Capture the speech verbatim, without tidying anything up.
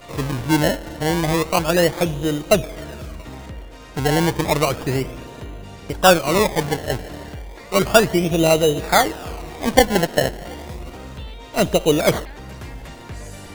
بالزنا فإنه يقام عليه حد القذف إذا لم يكن أربع سنين، يقام عليه حد القذف. والحل في مثل هذا الحال أن تطلب الثلاث، أن تقول الأخ